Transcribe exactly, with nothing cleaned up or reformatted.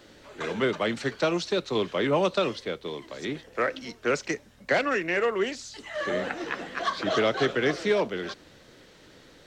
Pero, hombre, va a infectar usted a todo el país, va a matar usted a todo el país. Pero, y, pero es que, ¿gano dinero, Luis? Sí, sí, pero ¿a qué precio? Pero...